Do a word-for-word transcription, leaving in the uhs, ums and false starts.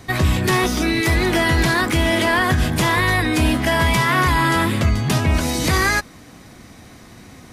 맛있는 걸 먹으러 다닐 거야.